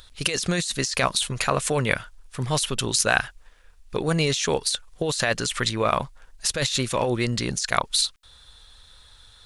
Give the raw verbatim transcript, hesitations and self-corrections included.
He gets most of his scouts from California, from hospitals there, but when he is short, horsehair does pretty well, especially for old Indian scalps.